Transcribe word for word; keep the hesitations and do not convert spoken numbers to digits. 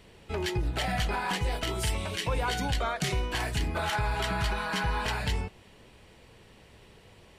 ẹ máa jẹ kó sí. Ó yá júbà ẹ. Àjùbà.